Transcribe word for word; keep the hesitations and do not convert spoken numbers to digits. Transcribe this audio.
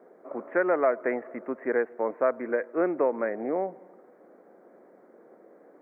cu celelalte instituții responsabile în domeniu